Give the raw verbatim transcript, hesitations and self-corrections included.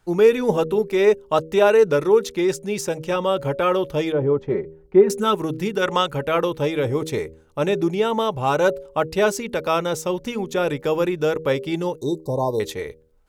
ઉમેર્યું હતું કે, અત્યારે દરરોજ કેસની સંખ્યામાં ઘટાડો થઈ રહ્યો છે, કેસના વૃદ્ધિદરમાં ઘટાડો થઈ રહ્યો છે અને દુનિયામાં ભારત અઠ્યાસી ટકાના સૌથી ઊંચા રિકવરી દર પૈકીનો એક ધરાવે છે.